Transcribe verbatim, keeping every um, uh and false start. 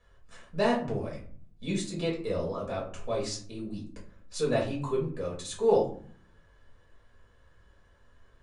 That boy used to get ill about twice a week so that he couldn't go to school.